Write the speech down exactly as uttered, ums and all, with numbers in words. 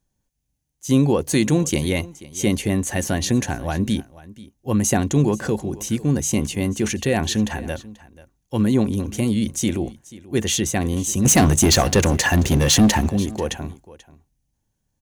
经过最终检验，线圈才算生产完毕。我们向中国客户提供的线圈就是这样生产的。我们用影片予以记录，为的是向您形象地介绍这种产品的生产工艺过程。